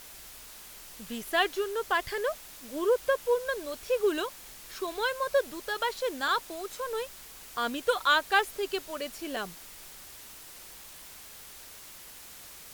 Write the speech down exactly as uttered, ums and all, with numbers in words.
ভিসার জন্য পাঠানো গুরুত্বপূর্ণ নথিগুলো সময়মতো দূতাবাসে না পৌঁছনোয় আমি তো আকাশ থেকে পড়েছিলাম!